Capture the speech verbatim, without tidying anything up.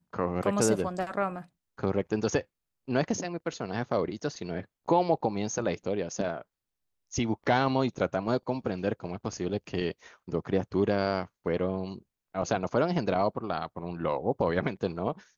cómo Correcto, se desde- funda Roma. correcto. Entonces, no es que sea mi personaje favorito, sino es cómo comienza la historia. O sea, si buscamos y tratamos de comprender cómo es posible que dos criaturas fueron, o sea, no fueron engendrados por la, por un lobo, pues obviamente no,